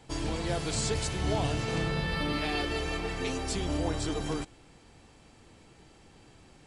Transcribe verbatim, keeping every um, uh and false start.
When you have the sixty-one, he had eighteen points in the first.